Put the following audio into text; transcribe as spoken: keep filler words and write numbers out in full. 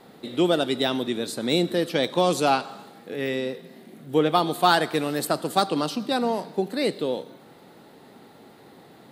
Dove la vediamo diversamente? Cioè cosa eh, volevamo fare che non è stato fatto? Ma sul piano concreto